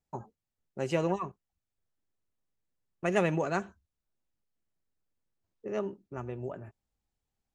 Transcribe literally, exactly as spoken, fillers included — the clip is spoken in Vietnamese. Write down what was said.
Bảy chiều đúng không? Mấy giờ về muộn á? Thế làm về muộn này.